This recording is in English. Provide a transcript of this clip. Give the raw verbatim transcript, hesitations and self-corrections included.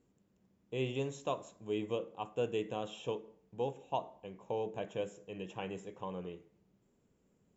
Asian stocks wavered after data showed both hot and cold patches in the Chinese economy